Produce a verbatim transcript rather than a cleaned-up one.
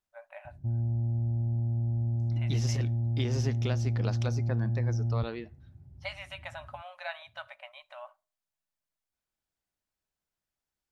lentejas. Sí, y, ese sí, es el, y ese es el clásico, las clásicas lentejas de toda la vida. Sí, sí, sí, que son como un granito pequeñito.